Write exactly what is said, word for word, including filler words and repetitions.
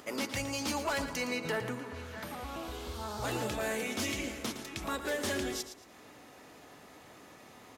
Anything you want in it I do. Why my G, my presence.